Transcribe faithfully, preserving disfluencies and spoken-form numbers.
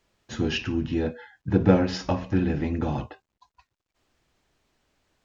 zur Studie "The Birth of the Living God".